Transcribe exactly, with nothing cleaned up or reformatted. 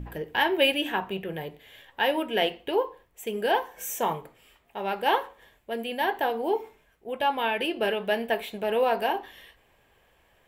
I am very happy tonight. I would like to sing a song. ಆವಾಗ ಒಂದಿನ ತಾವು ಊಟ ಮಾಡಿ ಬರೋ ಬಂದ ತಕ್ಷಣ ಬರುವಾಗ